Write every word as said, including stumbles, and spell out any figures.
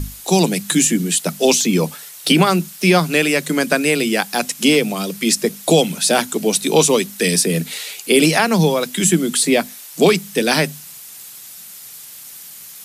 kolme kysymystä osio. Kimanttia neljäkymmentäneljä at gmail piste com sähköpostiosoitteeseen. Eli N H L-kysymyksiä voitte lähettää